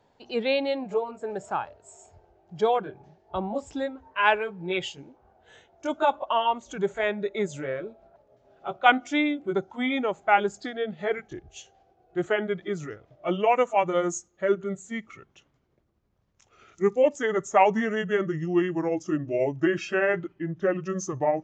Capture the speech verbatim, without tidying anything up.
the Iranian drones and missiles. Jordan, a Muslim Arab nation, took up arms to defend Israel. A country with a queen of Palestinian heritage defended Israel. A lot of others helped in secret. Reports say that Saudi Arabia and the U A E were also involved. They shared intelligence about